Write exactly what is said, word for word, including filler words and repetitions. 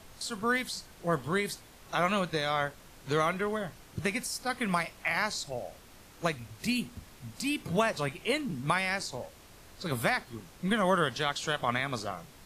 boxer briefs or briefs. I don't know what they are. They're underwear. But they get stuck in my asshole. Like deep, deep wedge, like in my asshole. It's like a vacuum. I'm going to order a jockstrap on Amazon.